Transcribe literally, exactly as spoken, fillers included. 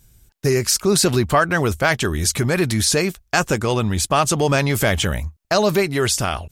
They exclusively partner with factories committed to safe, ethical, and responsible manufacturing. Elevate your style